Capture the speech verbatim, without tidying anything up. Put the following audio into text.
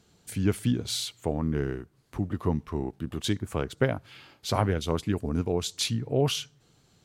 fireogfirs foran øh, publikum på Biblioteket Frederiksberg, så har vi altså også lige rundet vores ti års